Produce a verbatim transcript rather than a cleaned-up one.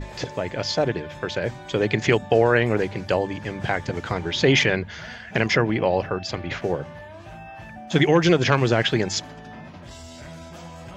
like a sedative per se, so they can feel boring or they can dull the impact of a conversation. And I'm sure we've all heard some before. So the origin of the term was actually in